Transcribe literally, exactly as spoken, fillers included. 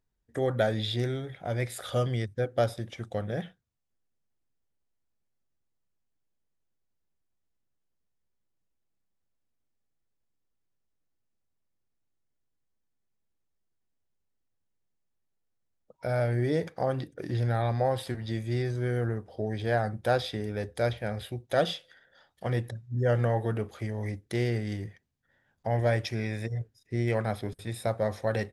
méthode agile avec Scrum, je ne sais pas si tu connais. Euh, oui, on, généralement, on subdivise le projet en tâches et les tâches en sous-tâches. On établit un ordre de priorité et on va utiliser, si on associe ça parfois des